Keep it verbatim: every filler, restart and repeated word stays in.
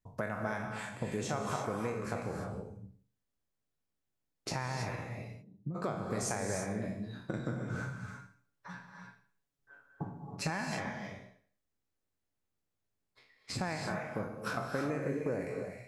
ออกไปนอกบ้านผมจะชอบขับรถเล่นครับผมใช่เมื่อก่อนผมเป็นสายแว้นใช่ใช่ครับขับไปเรื่อยไปเปื่อย